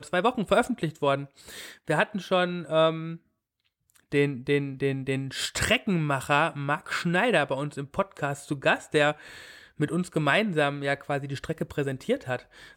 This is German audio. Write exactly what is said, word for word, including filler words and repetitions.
zwei Wochen veröffentlicht worden. Wir hatten schon ähm, den, den, den, den Streckenmacher Marc Schneider bei uns im Podcast zu Gast, der mit uns gemeinsam ja quasi die Strecke präsentiert hat.